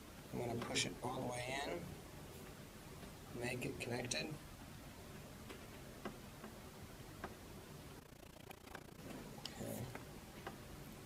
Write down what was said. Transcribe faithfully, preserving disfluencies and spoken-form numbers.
I'm going to push it all the way in, make it connected.